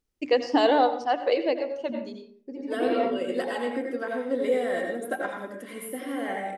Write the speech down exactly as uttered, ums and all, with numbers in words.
دي كانت شعرها مش عارفه ايه، فكانت بتحب دي، كنت لا بتحبي ايه؟ والله، لا انا كنت بحب اللي هي ناس احمد، كنت بحسها